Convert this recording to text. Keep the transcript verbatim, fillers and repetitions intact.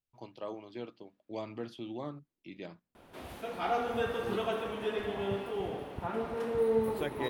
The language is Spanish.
contra uno, ¿cierto? One versus one y ya. O sea que